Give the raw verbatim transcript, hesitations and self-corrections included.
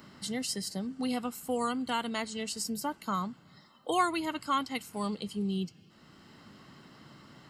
Imagineer System. We have a forum dot imagineer systems dot com, or we have a contact form if you need